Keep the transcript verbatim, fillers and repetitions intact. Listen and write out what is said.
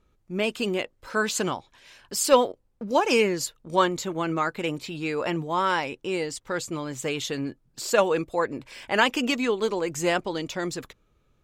Making it personal. So what is one-to-one marketing to you, and why is personalization so important? And I can give you a little example in terms of